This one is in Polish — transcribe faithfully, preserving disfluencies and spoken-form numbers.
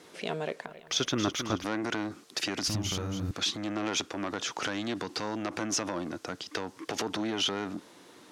i Amerykanów. Przy czym na przykład Węgry twierdzą, że właśnie nie należy pomagać Ukrainie, bo to napędza wojnę, tak? I to powoduje, że